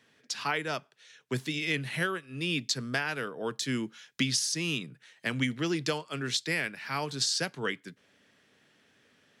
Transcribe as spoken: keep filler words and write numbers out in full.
tied up with the inherent need to matter or to be seen, and we really don't understand how to separate the